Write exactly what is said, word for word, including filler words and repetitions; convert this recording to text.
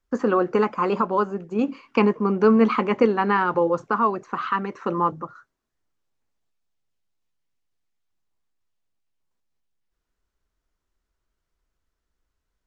بس اللي قلت لك عليها باظت دي كانت من ضمن الحاجات اللي انا بوظتها واتفحمت في المطبخ.